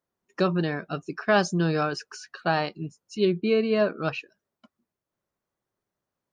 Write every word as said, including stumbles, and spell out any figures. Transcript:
Governor of the Krasnoyarsk Krai in Siberia, Russia.